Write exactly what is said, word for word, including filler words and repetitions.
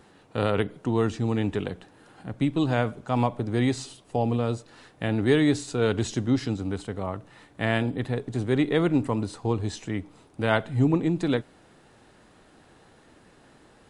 uh, towards human intellect. Uh, people have come up with various formulas and various uh, distributions in this regard, and it, it is very evident from this whole history that human intellect